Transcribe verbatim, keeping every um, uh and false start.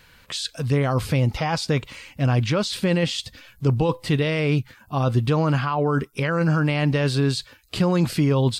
They are fantastic. And I just finished the book today, uh, the Dylan Howard, Aaron Hernandez's Killing Fields.